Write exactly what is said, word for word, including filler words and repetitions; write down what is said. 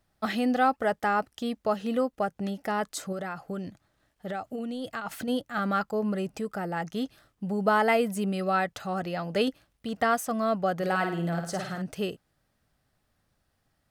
महेन्द्र प्रतापकी पहिलो पत्नीका छोरा हुन् र उनी आफ्नी आमाको मृत्युका लागि बुबालाई जिम्मेवार ठहऱ्याउँदै पितासँग बदला लिन चाहन्थे।